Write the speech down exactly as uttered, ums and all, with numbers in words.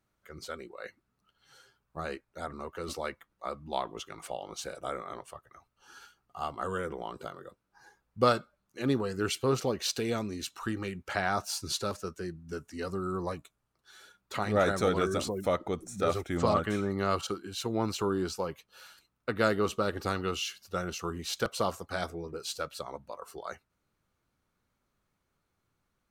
seconds anyway. Right? I don't know, because like a log was going to fall on his head. I don't I don't fucking know. Um, I read it a long time ago. But anyway, they're supposed to like stay on these pre-made paths and stuff that they that the other like time right, travelers so it doesn't like, fuck with stuff doesn't too fuck much. Anything up. So, so one story is like a guy goes back in time, goes to shoot the dinosaur. He steps off the path a little bit, steps on a butterfly.